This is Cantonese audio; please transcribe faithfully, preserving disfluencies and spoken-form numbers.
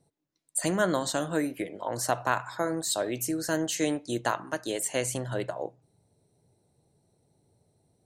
請問我想去元朗十八鄉水蕉新村要搭乜嘢車先去到